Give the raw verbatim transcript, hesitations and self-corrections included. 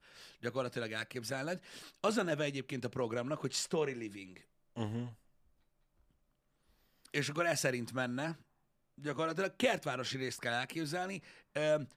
gyakorlatilag elképzelned. Az a neve egyébként a programnak, hogy Story Living. Uh-huh. És akkor ez szerint menne. Gyakorlatilag kertvárosi részt kell elképzelni.